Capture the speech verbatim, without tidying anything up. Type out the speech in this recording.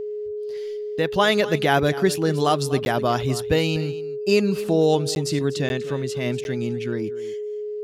They're playing at the Gabba. Chris Lynn loves the Gabba. He's been in form since he returned from his hamstring injury.